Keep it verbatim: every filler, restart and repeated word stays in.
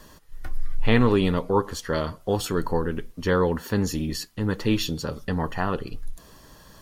Hanley and the orchestra also recorded Gerald Finzi's imitations of "Immortality".